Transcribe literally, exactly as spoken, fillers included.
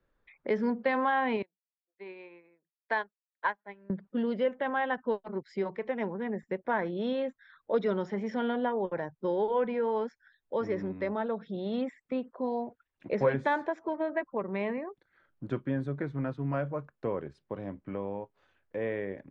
Es un tema de, de tan- hasta incluye el tema de la corrupción que tenemos en este país, o yo no sé si son los laboratorios, o si es un Mm, tema logístico. Eso hay pues tantas cosas de por medio. yo pienso que es una suma de factores. Por ejemplo, eh,